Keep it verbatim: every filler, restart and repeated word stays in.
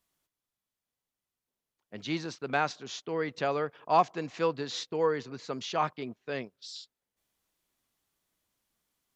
And Jesus, the master storyteller, often filled his stories with some shocking things.